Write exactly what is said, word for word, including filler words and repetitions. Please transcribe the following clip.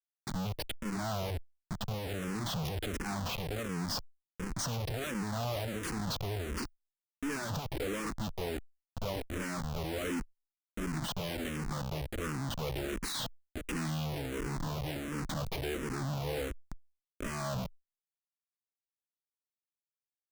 now between a relationship with council is it's important how everything is told. Yeah, I think a lot of people don't have the right understanding of both things, whether it's occasional or whether it's up to David or not. Um,